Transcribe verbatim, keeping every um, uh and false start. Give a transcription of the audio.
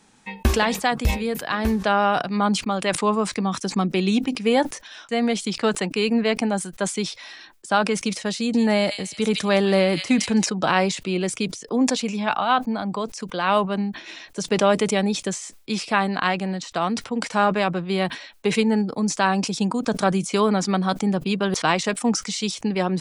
Gleichzeitig wird einem da manchmal der Vorwurf gemacht, dass man beliebig wird. Dem möchte ich kurz entgegenwirken, also dass ich sage, es gibt verschiedene spirituelle Typen zum Beispiel. Es gibt unterschiedliche Arten, an Gott zu glauben. Das bedeutet ja nicht, dass ich keinen eigenen Standpunkt habe, aber wir befinden uns da eigentlich in guter Tradition. Also man hat in der Bibel zwei Schöpfungsgeschichten. Wir haben